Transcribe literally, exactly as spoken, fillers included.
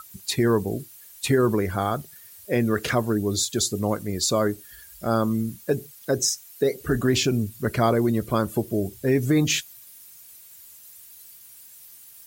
terrible, terribly hard, and recovery was just a nightmare. So um, it, it's that progression, Ricardo, when you're playing football. Eventually,